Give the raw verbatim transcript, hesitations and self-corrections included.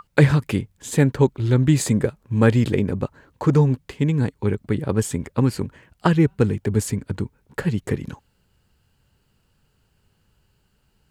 ꯑꯩꯍꯥꯛꯀꯤ ꯁꯦꯟꯊꯣꯛ ꯂꯝꯕꯤꯁꯤꯡꯒ ꯃꯔꯤ ꯂꯩꯅꯕ ꯈꯨꯗꯣꯡꯊꯤꯅꯤꯡꯉꯥꯏ ꯑꯣꯏꯔꯛꯄ ꯌꯥꯕꯁꯤꯡ ꯑꯃꯁꯨꯡ ꯑꯔꯦꯞꯄ ꯂꯩꯇꯕꯁꯤꯡ ꯑꯗꯨ ꯀꯔꯤ-ꯀꯔꯤꯅꯣ?